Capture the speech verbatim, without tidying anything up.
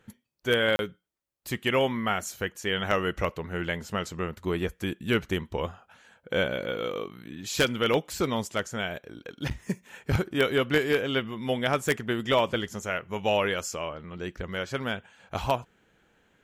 tycker om Mass Effect-serien. Här har vi pratat om hur länge som helst, så behöver vi inte gå jättedjupt in på. Uh, kände väl också någon slags sån här jag, jag, jag blev, eller många hade säkert blivit glada liksom så här, vad var det jag sa eller något liknande, men jag kände mig, jaha,